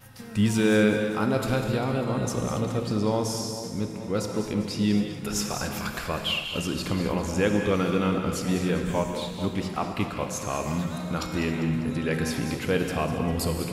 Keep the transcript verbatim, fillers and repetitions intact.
Diese anderthalb Jahre waren es oder anderthalb Saisons mit Westbrook im Team, das war einfach Quatsch. Also ich kann mich auch noch sehr gut daran erinnern, als wir hier im Pod wirklich abgekotzt haben, nachdem die Lakers für ihn getradet haben. Und man muss auch wirklich